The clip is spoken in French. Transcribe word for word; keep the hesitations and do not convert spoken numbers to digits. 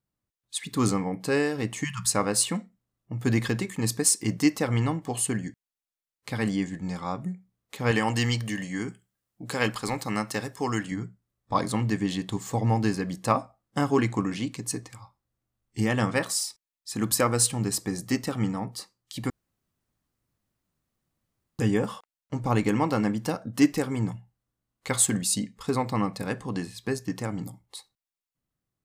Suite aux inventaires, études, observations, on peut décréter qu'une espèce est déterminante pour ce lieu, car elle y est vulnérable, car elle est endémique du lieu, ou car elle présente un intérêt pour le lieu, par exemple des végétaux formant des habitats, un rôle écologique, et cetera. Et à l'inverse, c'est l'observation d'espèces déterminantes qui peut... D'ailleurs, on parle également d'un habitat déterminant, car celui-ci présente un intérêt pour des espèces déterminantes.